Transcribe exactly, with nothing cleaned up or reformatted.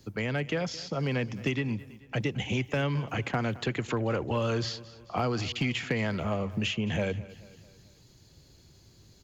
the band, I guess. I mean, I, they didn't, I didn't hate them. I kind of took it for what it was. I was a huge fan of Machine Head.